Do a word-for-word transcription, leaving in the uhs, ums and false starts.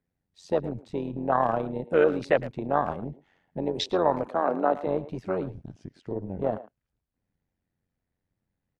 seventy-nine, early seventy-nine, and it was still on the car in nineteen eighty-three. That's extraordinary. Yeah.